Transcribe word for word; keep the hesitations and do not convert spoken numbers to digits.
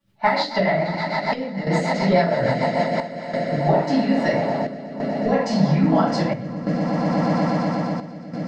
Hashtag in this together. What do you think? What do you want to make?